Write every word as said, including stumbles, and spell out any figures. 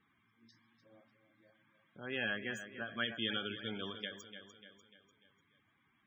Oh yeah, I guess that might be another thing to look at.